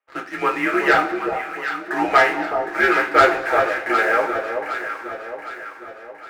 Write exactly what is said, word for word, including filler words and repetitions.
สุดที่วันนี้หรือยังรู้ไหมเรื่องมันกลายเป็นข่าวใหญ่ไปแล้ว